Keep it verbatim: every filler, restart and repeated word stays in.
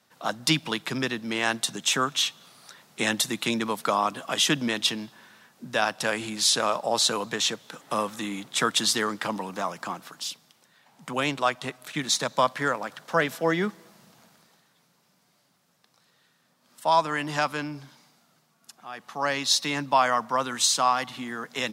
a deeply committed man to the church and to the kingdom of God. I should mention that uh, he's uh, also a bishop of the churches there in Cumberland Valley Conference. Dwayne, I'd like to, for you to step up here. I'd like to pray for you. Father in heaven, I pray, stand by our brother's side here and